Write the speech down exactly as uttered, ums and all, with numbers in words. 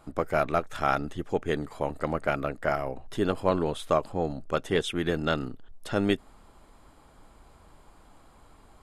ประกาศหลักฐานที่พบเห็นของกรรมการดังกล่าวที่นครหลวงสตอกโฮล์มประเทศสวีเดนนั้นท่านมิ